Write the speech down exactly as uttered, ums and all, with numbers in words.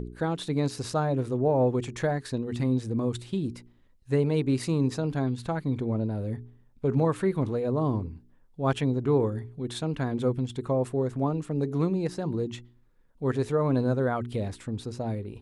Crouched against the side of the wall which attracts and retains the most heat, they may be seen sometimes talking to one another, but more frequently alone, watching the door, which sometimes opens to call forth one from the gloomy assemblage or to throw in another outcast from society.